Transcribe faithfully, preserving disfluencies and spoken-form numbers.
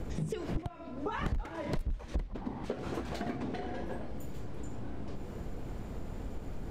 Seu babaca!